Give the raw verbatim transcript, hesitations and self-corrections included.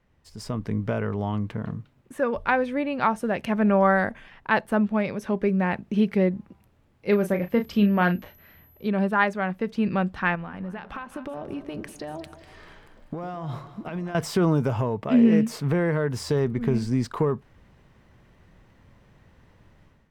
to something better long term. So I was reading also that Kevin Orr at some point was hoping that he could, it was like a fifteen month, you know, his eyes were on a fifteen month timeline. Is that possible, you think, still? Well, I mean, that's certainly the hope. Mm-hmm. I, it's very hard to say because mm-hmm. these court